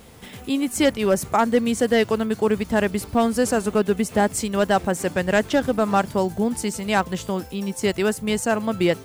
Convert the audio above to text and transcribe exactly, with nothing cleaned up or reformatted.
ინიციატივას პანდემიისა და ეკონომიკური ვითარების ფონზე საზოგადოების დაცინვა დაფასებენ, რაც შეეხება მმართველ გუნდს, ისინი აღნიშნულ ინიციატივას მიესალმებიან.